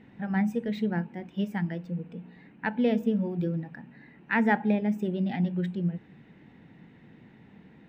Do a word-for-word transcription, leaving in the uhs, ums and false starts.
माणसे कशी वागतात हे सांगायचे होते. आपले असे होऊ देऊ नका. आज आपल्याला सेवेने अनेक गोष्टी मिळतात.